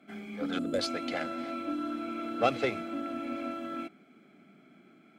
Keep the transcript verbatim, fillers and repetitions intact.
They'll do the best they can. One thing.